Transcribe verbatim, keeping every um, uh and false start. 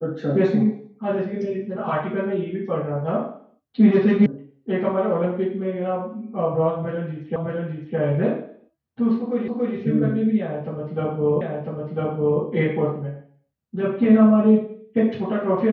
अच्छा जैसे हाँ जैसे कि मैं मेरा आर्टिकल में ये भी पढ़ रहा था कि जैसे कि एक हमारे ओलंपिक में ब्रॉन्ज मेडल जीत के मेडल जीत के आए थे, तो उसको कोई उसको कोई रिसीव करने भी नहीं आया था, मतलब आया था मतलब एयरपोर्ट में, जबकि है ना हमारे एक छोटा ट्रॉफी